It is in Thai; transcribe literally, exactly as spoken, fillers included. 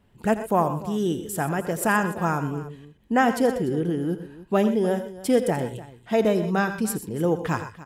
แพลตฟอร์มที่สามารถจะสร้างความน่าเชื่อถือหรือไว้เนื้อเชื่อใจให้ได้มากที่สุดในโลกค่ะ